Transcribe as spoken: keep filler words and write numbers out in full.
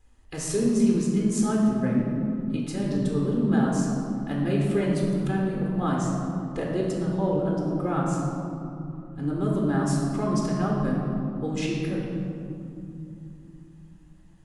As soon as he was inside the ring, he turned into a little mouse and made friends with a family of mice that lived in a hole under the grass, and the mother mouse promised to help him all she could.